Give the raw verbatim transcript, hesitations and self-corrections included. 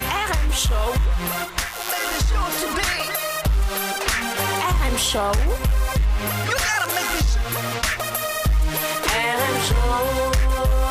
R M Show. Make the show today. R M Show. You gotta make this show. R M Show.